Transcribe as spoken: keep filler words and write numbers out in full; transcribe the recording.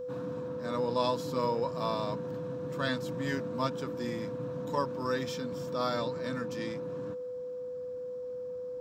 and it will also uh, transmute much of the corporation style energy